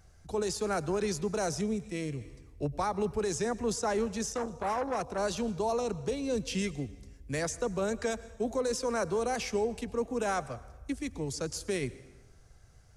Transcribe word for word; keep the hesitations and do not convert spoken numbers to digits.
Colecionadores do Brasil inteiro. O Pablo, por exemplo, saiu de São Paulo atrás de um dólar bem antigo. Nesta banca, o colecionador achou o que procurava e ficou satisfeito.